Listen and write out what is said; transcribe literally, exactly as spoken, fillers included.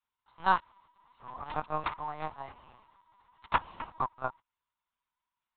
Nah, so ang gagawin ko ngayon ay